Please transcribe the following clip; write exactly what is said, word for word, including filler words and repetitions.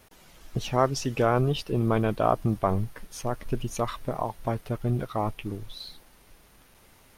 Ich habe sie gar nicht in meiner Datenbank, sagte die Sachbearbeiterin ratlos.